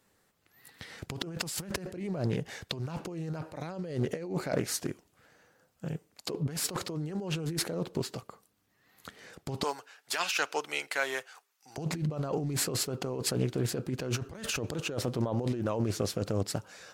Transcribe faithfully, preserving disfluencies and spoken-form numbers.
Potom je to sväté príjmanie, to napojenie na prameň, Eucharistiu. To, bez tohto nemôžem získať odpustok. Potom ďalšia podmienka je modlitba na úmysel svätého Otca. Niektorí sa pýtajú, že prečo? Prečo ja sa tu mám modliť na úmysel svätého Otca?